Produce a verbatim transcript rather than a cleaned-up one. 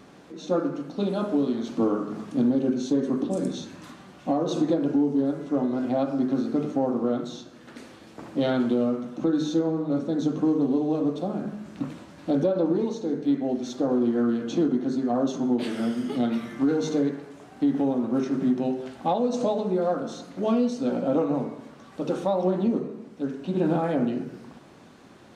We started to clean up Williamsburg and made it a safer place. Artists began to move in from Manhattan because they couldn't afford the rents. And uh, pretty soon uh, things improved a little at a time. And then the real estate people discovered the area too, because the artists were moving in, and real estate people and the richer people always follow the artists. Why is that? I don't know. But they're following you. They're keeping an eye on you.